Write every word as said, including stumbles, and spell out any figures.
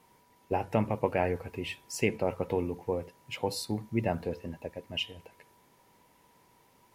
Láttam papagájokat is, szép tarka tolluk volt, és hosszú, vidám történeteket meséltek.